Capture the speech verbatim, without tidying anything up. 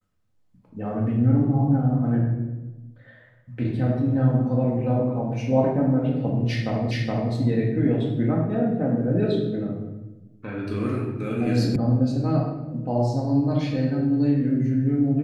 Yani bilmiyorum abi ya. Hani Bilkent'in ya bu kadar güzel bir kampüsü varken bence tadını çıkarma çıkarması gerekiyor. Yazık günah yani, kendine de yazık günah. Abi doğru. Doğru Hani diyorsun. yani mesela bazı zamanlar şeyden dolayı bir üzüldüğüm oluyor.